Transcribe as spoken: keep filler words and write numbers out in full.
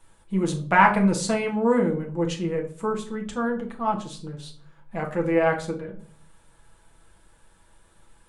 He was back in the same room in which he had first returned to consciousness after the accident.